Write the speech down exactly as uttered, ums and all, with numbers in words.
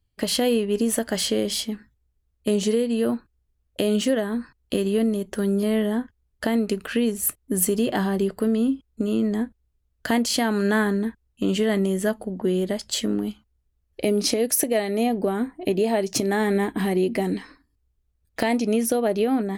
Kashayi ibiri z'akasheshe. Enjura eriyo enjura eriyo netonyerera kandi degrees ziri ahari ikumi niina kandi sha munana enjura neeza kugwera kimwe. Emikye y'okusigara negwa eri ahari kinaana ahari igana kandi n'izooba ryona